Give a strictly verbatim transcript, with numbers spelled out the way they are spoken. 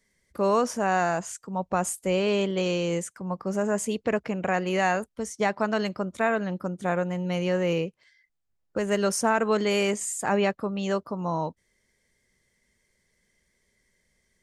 cosas como pasteles, como cosas así, pero que en realidad, pues ya cuando lo encontraron, lo encontraron en medio de, pues de los árboles, había comido como